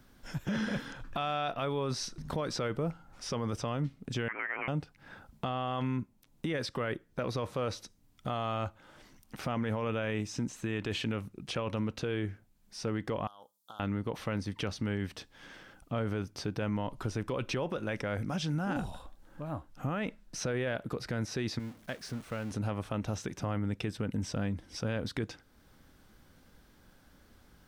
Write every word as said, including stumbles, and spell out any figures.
uh, I was quite sober some of the time during the band. Um, yeah, it's great. That was our first uh, family holiday since the addition of child number two. So we got out, and we've got friends who've just moved over to Denmark because they've got a job at Lego. Imagine that. Oh. Wow. All right. So, yeah, I got to go and see some excellent friends and have a fantastic time, and the kids went insane. So, yeah, it was good.